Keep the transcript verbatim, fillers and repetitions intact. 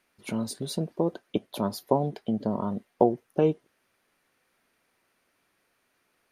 The translucent pot is transformed into an opaque